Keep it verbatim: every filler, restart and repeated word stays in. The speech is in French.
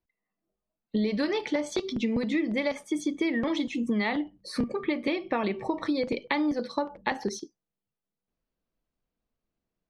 Les données classiques du module d'élasticité longitudinale sont complétées par les propriétés anisotropes associées.